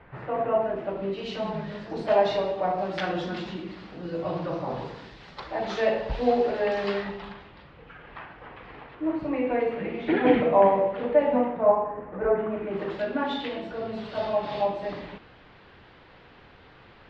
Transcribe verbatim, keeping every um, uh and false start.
sto procent, sto pięćdziesiąt procent ustala się odpłatność w zależności od dochodu. Także tu yy, no w sumie to jest, jeśli chodzi o kryterium, to w rodzinie pięćset czternaście zgodnie z ustawą o pomocy.